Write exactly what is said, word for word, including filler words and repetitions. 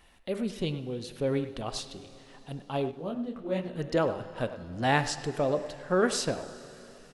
Everything was very dusty, and I wondered when Adela had last developed herself.